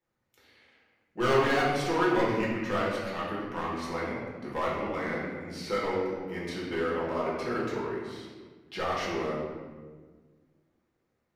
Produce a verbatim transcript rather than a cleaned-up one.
Where are we at in the story? Well, the Hebrew tribes conquered the promised land, divided the land, and settled into their allotted territories. Joshua